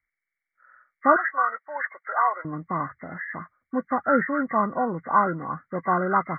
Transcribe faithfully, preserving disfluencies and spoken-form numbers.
Valismaani puiskutti auringon paahteessa, mutta ei suinkaan ollut ainoa, joka oli läkähtänyt